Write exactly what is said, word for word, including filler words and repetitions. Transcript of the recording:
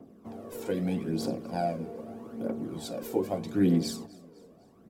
three metres, um, it was uh, forty-five degrees.